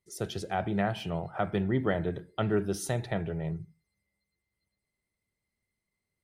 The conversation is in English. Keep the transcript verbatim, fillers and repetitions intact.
such as Abbey National, have been rebranded under the Santander name.